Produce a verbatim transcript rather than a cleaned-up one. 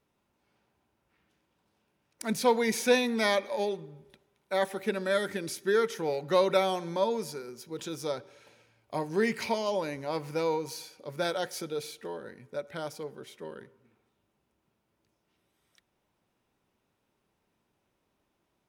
And so we sing that old African-American spiritual, Go Down Moses, which is a, a recalling of those of that Exodus story, that Passover story.